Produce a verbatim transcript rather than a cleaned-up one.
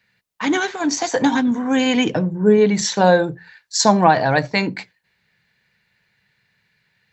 I know everyone says that. No, I'm really a really slow songwriter. I think